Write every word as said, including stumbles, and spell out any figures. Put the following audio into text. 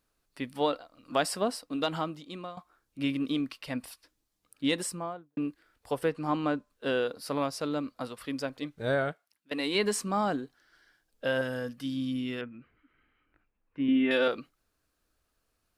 Wir wollen, weißt du was? Und dann haben die immer gegen ihn gekämpft. Jedes Mal, wenn Prophet Muhammad, äh, sallallahu alaihi wasallam, also Frieden sei mit ihm, ja, ja. wenn er jedes Mal äh, die, die, äh,